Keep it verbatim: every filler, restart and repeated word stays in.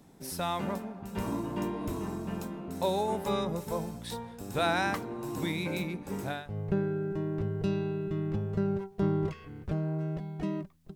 Sorrow over folks that we have.